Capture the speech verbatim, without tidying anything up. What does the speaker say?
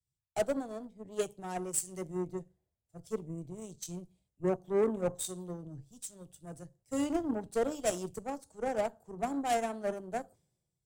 Adana'nın Hürriyet Mahallesi'nde büyüdü. Fakir büyüdüğü için yokluğun yoksunluğunu hiç unutmadı. Köyünün muhtarıyla irtibat kurarak kurban bayramlarında